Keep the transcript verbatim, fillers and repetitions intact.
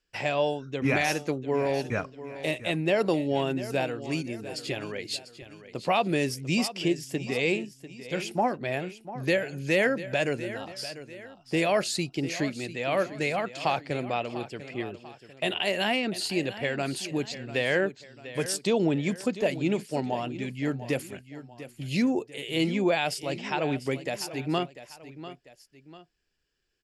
hell. They're yes. mad at the world. Yeah. And, and they're the ones that are leading this generation. The problem is these kids today, they're smart, man. They're they're better than us. They are seeking treatment. They are they are talking about it with their peers. And I, and I am seeing a paradigm switch there. But still, when you put that uniform on, dude, you're different. You and you ask, like, how do we break that stigma?